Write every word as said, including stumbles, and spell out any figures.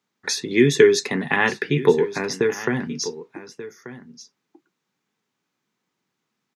Users can add people as their friends.